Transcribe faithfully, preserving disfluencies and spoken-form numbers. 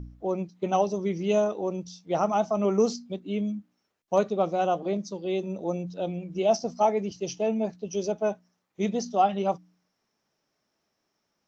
und genauso wie wir. Und wir haben einfach nur Lust, mit ihm heute über Werder Bremen zu reden. Und ähm, die erste Frage, die ich dir stellen möchte, Giuseppe, wie bist du eigentlich auf